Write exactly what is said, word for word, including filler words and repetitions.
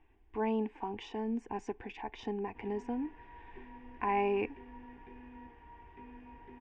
brain functions as a protection mechanism. I